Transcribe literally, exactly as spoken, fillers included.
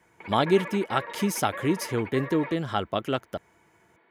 मागीर ती आख्खी सांखळीच हेवटेन तेवटेन हालपाक लागता.